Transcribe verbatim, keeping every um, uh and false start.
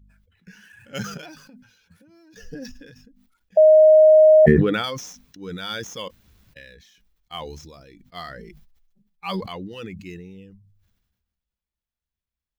when I was, when I saw Ash, I was like, all right, I, I want to get in,